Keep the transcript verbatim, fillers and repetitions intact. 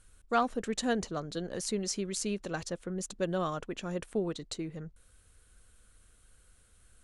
Ralph had returned to London as soon as he received the letter from Mister Bernard which I had forwarded to him.